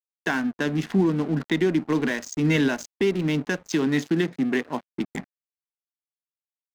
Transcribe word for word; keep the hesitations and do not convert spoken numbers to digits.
settanta vi furono ulteriori progressi nella sperimentazione sulle fibre ottiche.